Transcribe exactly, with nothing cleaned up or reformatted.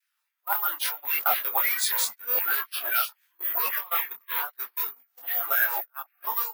well and truly underway since third, we come up with that will more than